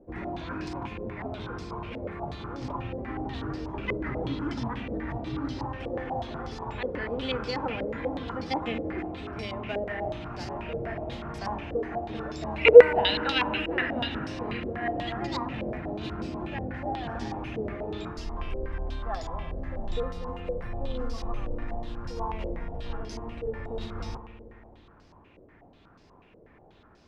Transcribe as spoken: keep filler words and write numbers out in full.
Ini dia hawanya hebat.